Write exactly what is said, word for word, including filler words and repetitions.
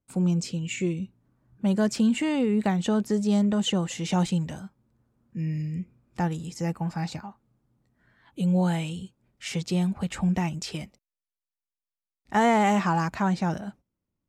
负面情绪。每个情绪与感受之间都是有时效性的。嗯，到底是在攻啥小？因为时间会冲淡一切。哎哎哎，好啦，开玩笑的。